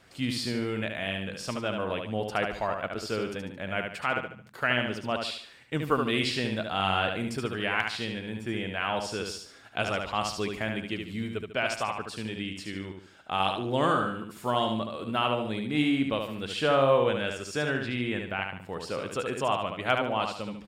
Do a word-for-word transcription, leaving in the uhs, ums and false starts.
Gyu-soon, and some of them are like multi-part episodes, and, and I try to cram as much information uh, into the reaction and into the analysis as I possibly can to give you the best opportunity to uh, learn from not only me, but from the show and as a synergy and back and forth. So it's a, it's a lot of fun. If you haven't watched them,